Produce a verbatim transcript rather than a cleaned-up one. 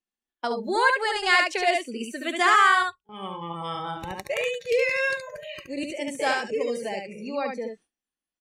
Award-winning actress Lisa Vidal. Aww, thank you. We need to insert applause there because you are just